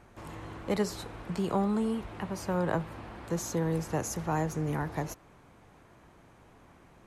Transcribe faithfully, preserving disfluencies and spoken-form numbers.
It is the only episode of this series that survives in the archives.